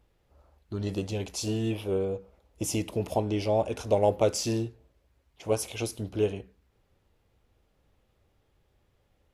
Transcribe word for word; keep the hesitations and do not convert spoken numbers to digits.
Donner des directives, euh, essayer de comprendre les gens, être dans l'empathie. Tu vois, c'est quelque chose qui me plairait.